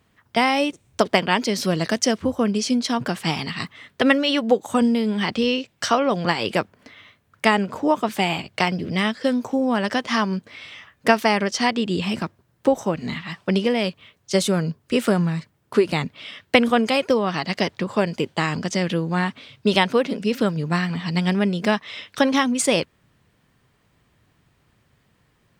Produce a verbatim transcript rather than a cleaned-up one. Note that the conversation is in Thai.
ได้ตกแต่งร้านสวยๆแล้วก็เจอผู้คนที่ชื่นชอบกาแฟนะคะแต่มันมีอยู่บุคคลนึงค่ะที่เขาหลงใหลกับการคั่วกาแฟการอยู่หน้าเครื่องคั่วแล้วก็ทำกาแฟรสชาติดีๆให้กับผู้คนนะคะวันนี้ก็เลยจะชวนพี่เฟิร์มมาคุยกันเป็นคนใกล้ตัวค่ะถ้าเกิดทุกคนติดตามก็จะรู้ว่ามีการพูดถึงพี่เฟิร์มอยู่บ้างนะคะดังนั้นวันนี้ก็ค่อนข้างพิเศษ